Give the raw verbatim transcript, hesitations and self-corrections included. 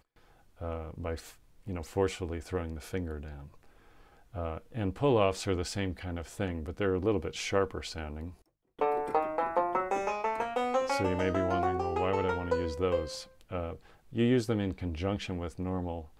uh, by f you know forcefully throwing the finger down. Uh, and pull-offs are the same kind of thing, but they're a little bit sharper sounding. So you may be wondering, well, why would I want to use those? Uh, you use them in conjunction with normal